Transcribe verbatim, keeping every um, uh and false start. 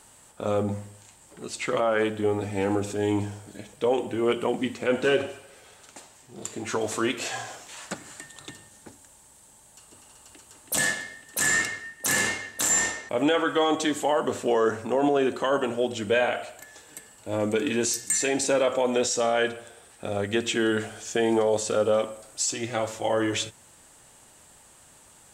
Um, let's try doing the hammer thing. Don't do it. Don't be tempted. I'm a control freak. I've never gone too far before. Normally the carbon holds you back. Um, but you just, same setup on this side. Uh, get your thing all set up. See how far you're...